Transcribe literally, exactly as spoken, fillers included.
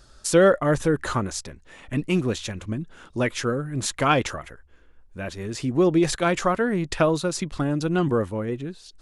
Sir Arthur Coniston, an English gentleman, lecturer and sky-trotter. That is, he will be a sky-trotter. He tells us he plans a number of voyages.